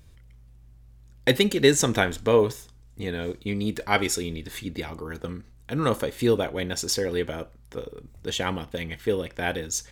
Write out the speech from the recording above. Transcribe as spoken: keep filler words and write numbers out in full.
I think it is sometimes both. You know, you need to, obviously you need to feed the algorithm. I don't know if I feel that way necessarily about the, the Xiaoma thing. I feel like that is